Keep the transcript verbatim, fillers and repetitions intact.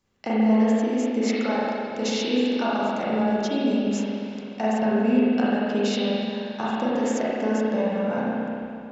Analysis described the shift out of technology names as a reallocation after the sector's banner run.